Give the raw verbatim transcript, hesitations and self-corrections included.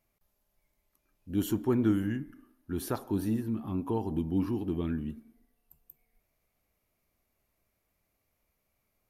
De ce point de vue, le sarkozysme a encore de beaux jours devant lui.